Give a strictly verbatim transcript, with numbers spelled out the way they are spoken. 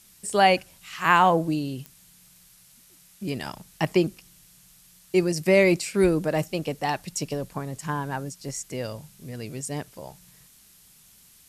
It's like how we, you know, I think it was very true, but I think at that particular point in time, I was just still really resentful.